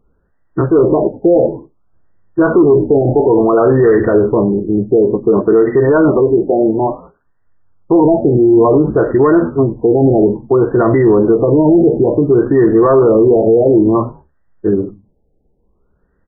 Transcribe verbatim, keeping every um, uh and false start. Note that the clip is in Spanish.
no sé, yo, yo soy un poco como la Biblia de Calefón, pero en general me parece que están más, son más individualistas, y bueno, es un fenómeno que puede ser ambiguo, entre determinadamente si la gente decide llevarlo a la vida real y no, el,